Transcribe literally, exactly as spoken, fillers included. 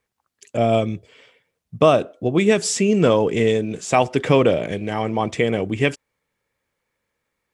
Um, but what we have seen, though, in South Dakota and now in Montana, we have